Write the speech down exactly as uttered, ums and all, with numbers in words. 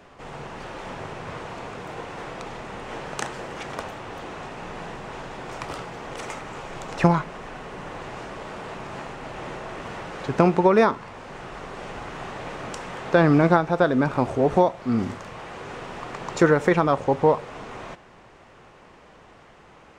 听话。这灯不够亮，但是你们能看它在里面很活泼，嗯，就是非常的活泼。